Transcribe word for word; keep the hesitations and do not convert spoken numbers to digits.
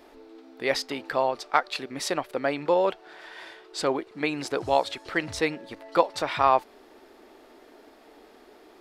the S D card's actually missing off the main board. So it means that whilst you're printing, you've got to have